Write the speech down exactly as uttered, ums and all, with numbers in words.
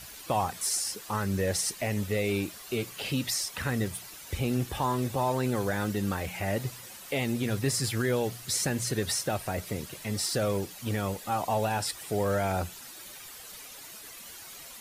thoughts on this, and they it keeps kind of ping pong balling around in my head. And, you know, this is real sensitive stuff, I think. And so, you know, I'll, I'll ask for, uh,